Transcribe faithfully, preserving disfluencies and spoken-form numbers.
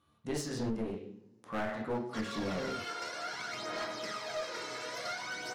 This is indeed practical Christianity.